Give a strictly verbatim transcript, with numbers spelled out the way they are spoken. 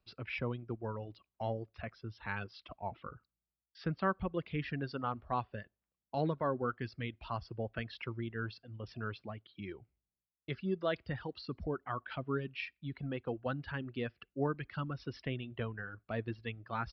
of showing the world all Texas has to offer. Since our publication is a nonprofit, all of our work is made possible thanks to readers and listeners like you. If you'd like to help support our coverage, you can make a one-time gift or become a sustaining donor by visiting glass